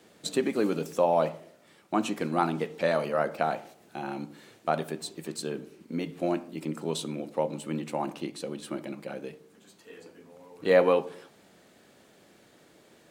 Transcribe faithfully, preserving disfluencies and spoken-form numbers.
Typically with a thigh, once you can run and get power, you're okay. Um, but if it's if it's a midpoint, you can cause some more problems when you try and kick. So we just weren't going to go there. It just tears a bit more. Yeah, well.